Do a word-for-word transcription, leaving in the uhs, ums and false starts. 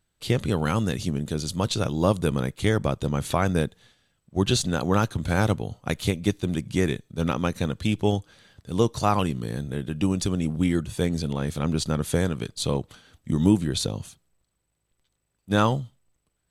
can't be around that human, because as much as I love them and I care about them, I find that we're just not, we're not compatible. I can't get them to get it. They're not my kind of people. They're a little cloudy, man. They're, they're doing too many weird things in life, and I'm just not a fan of it. So you remove yourself. Now,